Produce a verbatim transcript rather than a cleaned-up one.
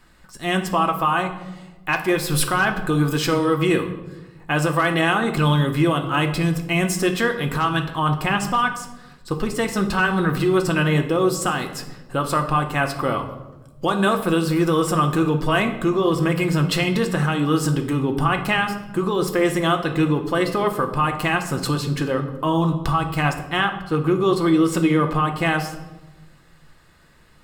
and Spotify. After you have subscribed, go give the show a review. As of right now, you can only review on iTunes and Stitcher and comment on CastBox, so please take some time and review us on any of those sites. It helps our podcast grow. One note for those of you that listen on Google Play, Google is making some changes to how you listen to Google Podcasts. Google is phasing out the Google Play Store for podcasts and switching to their own podcast app. So Google is where you listen to your podcasts.